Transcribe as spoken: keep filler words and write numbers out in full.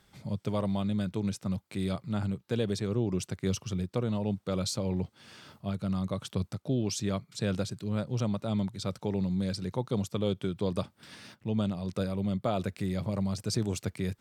olette varmaan nimen tunnistanutkin ja nähnyt televisioruuduistakin joskus, eli Torinon olympialaisissa ollut aikanaan kaksituhattakuusi ja sieltä sitten useammat äm äm-kisat kolunut mies, eli kokemusta löytyy tuolta lumen alta ja lumen päältäkin ja varmaan sitä sivustakin, että